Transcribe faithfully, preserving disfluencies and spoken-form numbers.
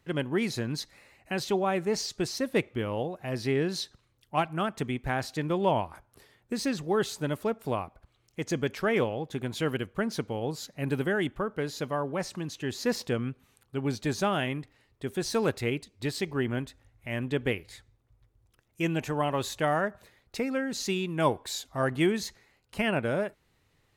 legitimate reasons as to why this specific bill, as is, ought not to be passed into law. This is worse than a flip-flop. It's a betrayal to conservative principles and to the very purpose of our Westminster system that was designed to facilitate disagreement and debate. In the Toronto Star, Taylor C. Noakes argues Canada